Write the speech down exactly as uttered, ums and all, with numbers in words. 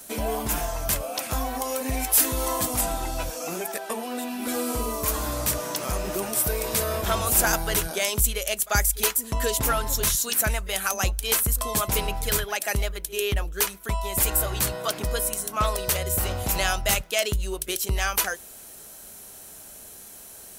I would hate to, but if they only knew, I'm gonna stay young. I'm on top of the game, see the Xbox kicks, Kush Pro and Switch sweets. I never been high like this. It's cool, I'm finna kill it like I never did. I'm greedy, freaking sick, so eating fucking pussies is my only medicine. Now I'm back at it, you a bitch, and now I'm hurt.